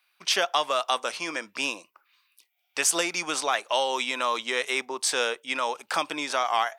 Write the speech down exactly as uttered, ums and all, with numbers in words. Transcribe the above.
of a of a human being. This lady was like, oh, you know, you're able to, you know, companies are, are